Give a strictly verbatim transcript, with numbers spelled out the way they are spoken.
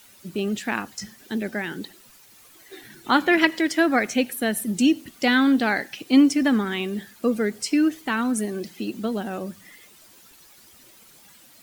being trapped underground. Author Hector Tobar takes us deep down dark into the mine, over two thousand feet below,